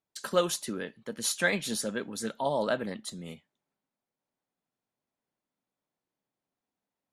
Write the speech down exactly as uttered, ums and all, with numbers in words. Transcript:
close to it, that the strangeness of it was at all evident to me.